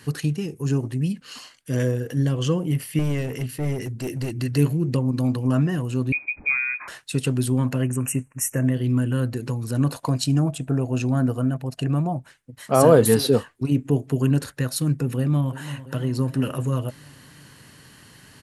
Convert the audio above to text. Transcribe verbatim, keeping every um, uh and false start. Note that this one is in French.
votre idée aujourd'hui, euh, l'argent, il fait, il fait des, des- des- des routes dans, dans, dans la mer. Aujourd'hui, si tu as besoin, par exemple, si, si ta mère est malade dans un autre continent, tu peux le rejoindre à n'importe quel moment. Ah Ça, ouais, bien ce- sûr. oui, pour, pour une autre personne, peut vraiment, par exemple, avoir